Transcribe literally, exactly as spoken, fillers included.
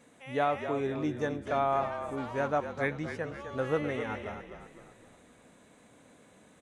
या कोई रिलीजन का कोई ज़्यादा ट्रेडिशन नज़र नहीं आता।